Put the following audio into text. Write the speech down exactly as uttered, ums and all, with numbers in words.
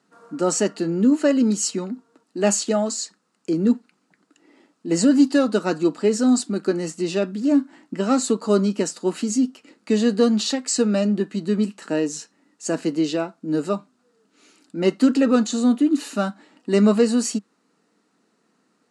dans cette nouvelle émission « La science et nous ». Les auditeurs de Radio Présence me connaissent déjà bien grâce aux chroniques astrophysiques que je donne chaque semaine depuis deux mille treize. Ça fait déjà neuf ans. Mais toutes les bonnes choses ont une fin, les mauvaises aussi.